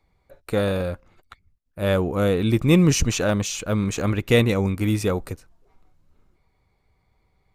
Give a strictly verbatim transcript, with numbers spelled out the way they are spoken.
آه آه آه الاتنين مش مش آه مش آه مش امريكاني او انجليزي او كده.